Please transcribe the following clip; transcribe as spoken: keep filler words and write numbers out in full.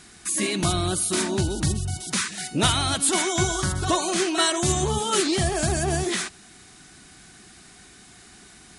세마소 나초 동마로야